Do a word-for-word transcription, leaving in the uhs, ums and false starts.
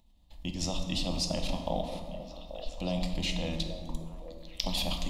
Wie gesagt, ich habe es einfach auf Blank gestellt und fertig.